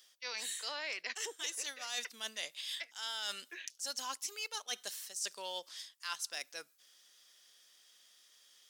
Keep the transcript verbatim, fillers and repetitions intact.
Doing good. I survived Monday. Um, so talk to me about like the physical aspect of